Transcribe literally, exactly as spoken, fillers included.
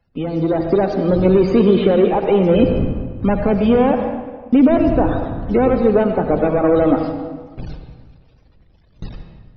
yang jelas-jelas menyelisihi syariat ini, maka dia dibantah, dia harus dibantah kata para ulama.